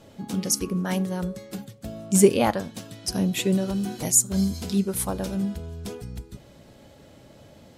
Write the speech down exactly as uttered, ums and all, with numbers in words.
und dass wir gemeinsam diese Erde zu einem schöneren, besseren, liebevolleren